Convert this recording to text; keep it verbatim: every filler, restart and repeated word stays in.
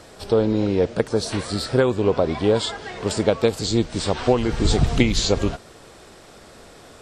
Αυτό είναι η επέκταση της χρέου δουλοπαρικίας προς την κατεύθυνση της απόλυτης εκποίησης αυτού.